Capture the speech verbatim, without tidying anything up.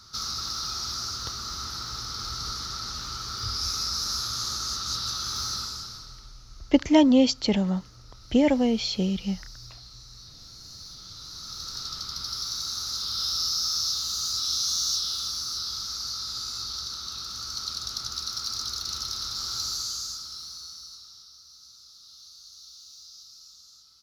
Петля Нестерова. Первая серия.